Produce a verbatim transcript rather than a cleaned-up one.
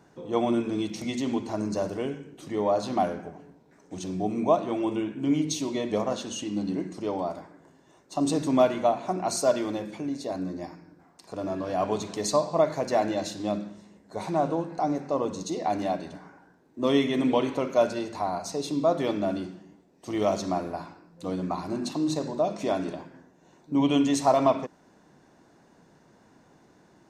영혼은 능히 죽이지 못하는 자들을 두려워하지 말고 오직 몸과 영혼을 능히 지옥에 멸하실 수 있는 이를 두려워하라. 참새 두 마리가 한 아사리온에 팔리지 않느냐. 그러나 너희 아버지께서 허락하지 아니하시면 그 하나도 땅에 떨어지지 아니하리라. 너희에게는 머리털까지 다 세신 바 되었나니 두려워하지 말라. 너희는 많은 참새보다 귀하니라. 누구든지 사람 앞에